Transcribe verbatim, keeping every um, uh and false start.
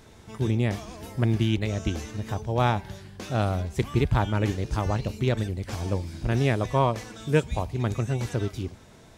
คู่นี้เนี่ยมันดีในอดีตนะครับเพราะว่าสิบปีที่ผ่านมาเราอยู่ในภาวะที่ดอกเบี้ยมันอยู่ในขาลงเพราะนั้นเนี่ยเราก็เลือกพอร์ตที่มันค่อนข้างคอนเซอร์เวทีฟ